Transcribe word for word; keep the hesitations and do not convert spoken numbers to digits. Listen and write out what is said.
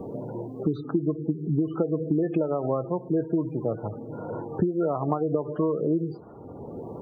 उसकी जो उसका जो प्लेट लगा हुआ था प्लेट टूट चुका था। फिर हमारे डॉक्टर एम्स